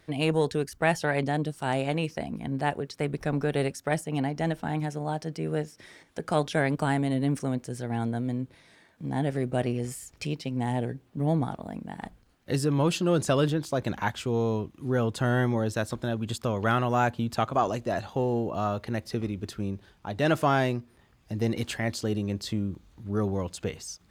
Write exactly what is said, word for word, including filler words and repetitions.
able to express or identify anything, and that which they become good at expressing and identifying has a lot to do with the culture and climate and influences around them, and not everybody is teaching that or role modeling that. Is emotional intelligence like an actual real term, or is that something that we just throw around a lot? Can you talk about like that whole uh, connectivity between identifying and then it translating into real world space?